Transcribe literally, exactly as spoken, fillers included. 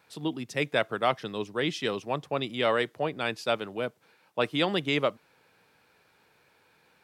absolutely take that production, those ratios, one twenty E R A, point nine seven whip. Like, he only gave up